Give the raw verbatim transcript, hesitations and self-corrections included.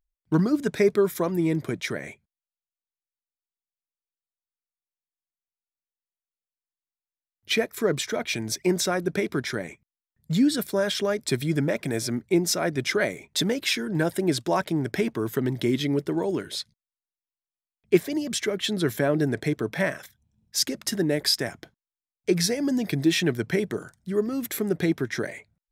Remove the paper from the input tray. Check for obstructions inside the paper tray. Use a flashlight to view the mechanism inside the tray to make sure nothing is blocking the paper from engaging with the rollers. If any obstructions are found in the paper path, skip to the next step. Examine the condition of the paper you removed from the paper tray.